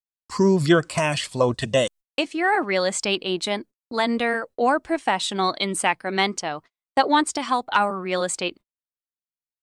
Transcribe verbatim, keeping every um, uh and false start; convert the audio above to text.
Prove your cash flow today. If you're a real estate agent, lender, or professional in Sacramento that wants to help our real estate